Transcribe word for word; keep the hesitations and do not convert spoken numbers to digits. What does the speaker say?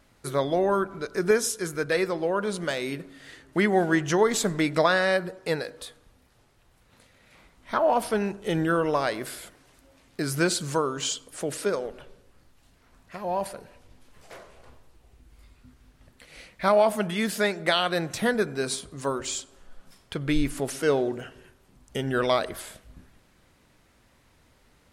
The Lord, this is the day the Lord has made. We will rejoice and be glad in it. How often in your life is this verse fulfilled? How often? How often do you think God intended this verse to be fulfilled in your life?